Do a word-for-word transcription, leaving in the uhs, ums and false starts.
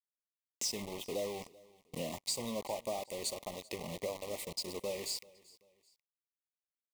symbols, but they're all, yeah, some of them are quite bad though, so I kind of didn't want to go on the references of those.